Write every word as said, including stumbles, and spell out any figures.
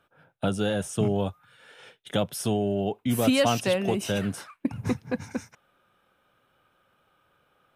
Also er ist so, ich glaube so über zwanzig Prozent.